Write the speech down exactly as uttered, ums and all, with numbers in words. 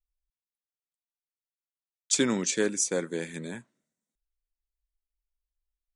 Çi nûçe li ser vê hene.